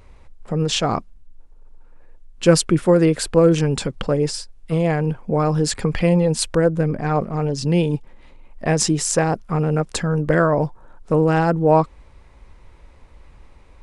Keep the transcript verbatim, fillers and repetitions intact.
from the shop. Just before the explosion took place, and while his companion spread them out on his knee, as he sat on an upturned barrel, the lad walked